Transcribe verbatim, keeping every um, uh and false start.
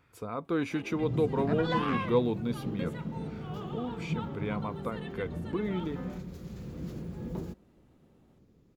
А то еще чего доброго умрут голодной смертью. В общем, прямо так, как были.